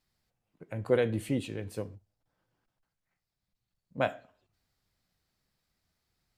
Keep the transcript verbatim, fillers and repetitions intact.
Ancora è difficile, insomma. Beh.